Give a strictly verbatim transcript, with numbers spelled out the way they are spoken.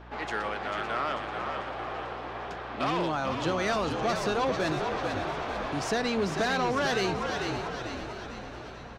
Get your own, no, no, no. Meanwhile, oh. Joey L is busted open. He said he was battle ready.